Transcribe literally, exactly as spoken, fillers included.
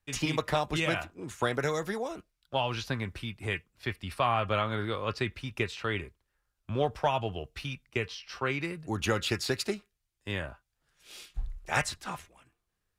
team Pete, accomplishment. Yeah. Frame it however you want. Well, I was just thinking Pete hit fifty-five, but I'm going to go, let's say Pete gets traded. More probable, Pete gets traded. Or Judge hit sixty? Yeah. That's a tough one.